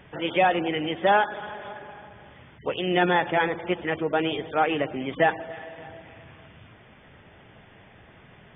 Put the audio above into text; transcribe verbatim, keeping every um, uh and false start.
الرجال من النساء، وإنما كانت فتنة بني إسرائيل في النساء.